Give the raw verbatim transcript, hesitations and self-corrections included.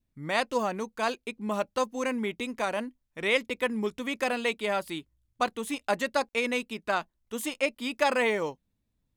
ਮੈਂ ਤੁਹਾਨੂੰ ਕੱਲ੍ਹ ਇੱਕ ਮਹੱਤਵਪੂਰਨ ਮੀਟਿੰਗ ਕਾਰਨ ਰੇਲ ਟਿਕਟ ਮੁਲਤਵੀ ਕਰਨ ਲਈ ਕਿਹਾ ਸੀ ਪਰ ਤੁਸੀਂ ਅਜੇ ਤੱਕ ਇਹ ਨਹੀਂ ਕੀਤਾ, ਤੁਸੀਂ ਇਹ ਕੀ ਕਰ ਰਹੇ ਹੋ?